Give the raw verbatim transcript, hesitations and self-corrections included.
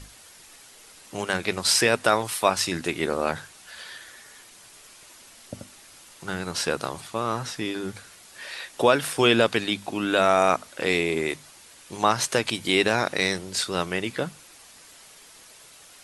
Una que no sea tan fácil te quiero dar. Una que no sea tan fácil. ¿Cuál fue la película eh, más taquillera en Sudamérica?